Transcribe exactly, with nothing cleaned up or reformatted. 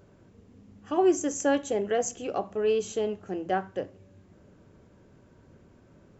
How is the search and rescue operation conducted?